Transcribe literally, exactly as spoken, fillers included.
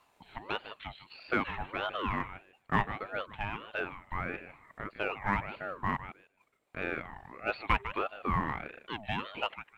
Messages